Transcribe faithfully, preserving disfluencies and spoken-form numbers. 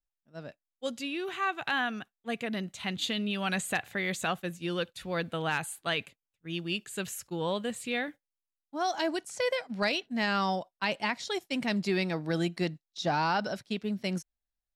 I love it. Well, do you have um like an intention you want to set for yourself as you look toward the last like three weeks of school this year? Well, I would say that right now, I actually think I'm doing a really good job of keeping things